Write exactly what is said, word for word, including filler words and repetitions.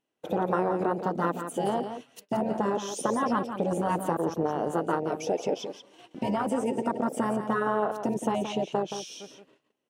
które mają grantodawcy, w tym też samorząd, który zleca różne zadania. Przecież pieniądze z jednego procenta w tym sensie też